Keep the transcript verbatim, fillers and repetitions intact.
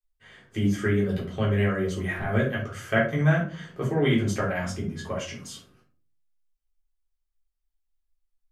V three in the deployment areas we have it and perfecting that before we even start asking these questions.